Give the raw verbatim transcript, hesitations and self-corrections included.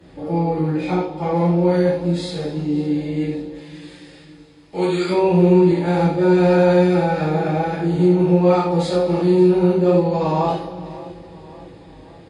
وقولوا الحق وهو يهدي السبيل ادعوهم لآبائهم هو أقسط عند الله